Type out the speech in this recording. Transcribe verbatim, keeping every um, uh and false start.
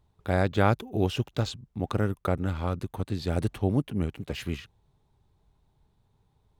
قیا جات اوسُکھ تَس مُقرر کرنہٕ حدٕ کھۅتہٕ زیادٕ تھوومُت، مے ہیوتُن تشویش۔